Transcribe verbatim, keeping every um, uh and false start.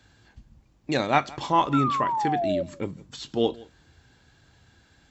You know, that's part of the interactivity of, of sport.